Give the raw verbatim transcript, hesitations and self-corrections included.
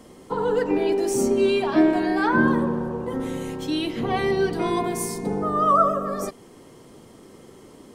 Me the sea and the land, he held all the stars.